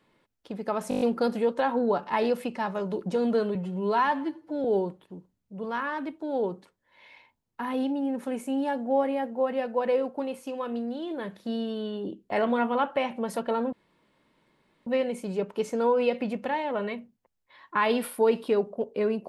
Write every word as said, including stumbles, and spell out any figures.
que ficava assim em um canto de outra rua. Aí eu ficava do- de andando de um lado e pro outro, do lado e pro outro. Aí, menina, eu falei assim, e agora, e agora, e agora? Aí eu conheci uma menina que ela morava lá perto, mas só que ela não veio nesse dia, porque senão eu ia pedir pra ela, né? Aí foi que eu, co- eu